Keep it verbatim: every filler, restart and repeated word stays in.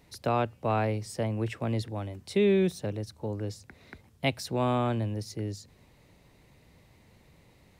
start by saying which one is one and two. So let's call this x one, and this is